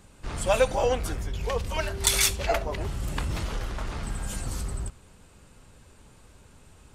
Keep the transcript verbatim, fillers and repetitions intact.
Swale kwa unti.